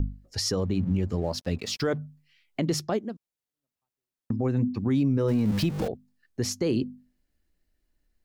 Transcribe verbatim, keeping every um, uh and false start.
facility near the Las Vegas Strip. And despite more than three million people, the state